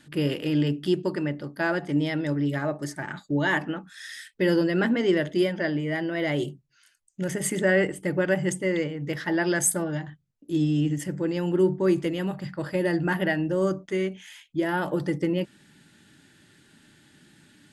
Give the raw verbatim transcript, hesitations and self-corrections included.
que el equipo que me tocaba tenía, me obligaba pues a jugar, ¿no? Pero donde más me divertía en realidad no era ahí. No sé si sabes, te acuerdas este de, de jalar la soga y se ponía un grupo y teníamos que escoger al más grandote, ya, o te tenía